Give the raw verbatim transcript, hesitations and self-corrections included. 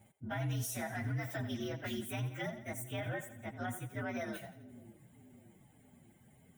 Va néixer en una família parisenca d'esquerres de classe treballadora.